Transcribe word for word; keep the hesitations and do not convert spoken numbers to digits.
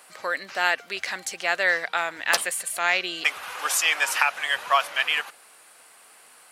Important that we come together um, as a society. We're seeing this happening across many different